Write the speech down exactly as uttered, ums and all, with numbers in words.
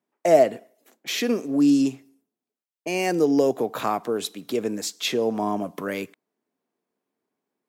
Ed, shouldn't we and the local coppers be giving this chill mom a break?